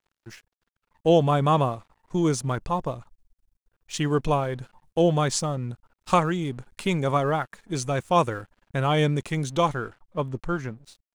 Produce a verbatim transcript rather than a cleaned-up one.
"O my mamma, who is my papa?" She replied, "O my son, Gharib, King of Irak, is thy father, and I am the King's daughter, of the Persians."